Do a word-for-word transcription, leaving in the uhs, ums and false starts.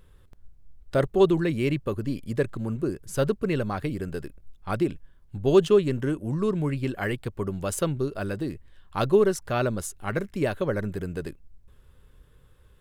தற்போதுள்ள ஏரிப் பகுதி இதற்கு முன்பு சதுப்பு நிலமாக இருந்தது, அதில் போஜோ என்று உள்ளூர் மொழியில் அழைக்கப்படும் வசம்பு அல்லது அகோரஸ் காலமஸ் அடர்த்தியாக வளர்ந்திருந்தது.